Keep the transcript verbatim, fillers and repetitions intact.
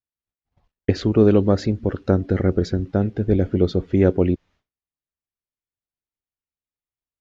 Es uno de los más importantes representantes de la filosofía política.